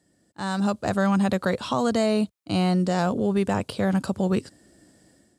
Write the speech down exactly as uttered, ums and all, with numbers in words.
Um, hope everyone had a great holiday, and uh, we'll be back here in a couple of weeks.